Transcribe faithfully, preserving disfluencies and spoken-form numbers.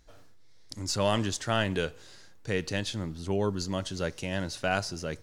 And so I'm just trying to pay attention, absorb as much as I can, as fast as I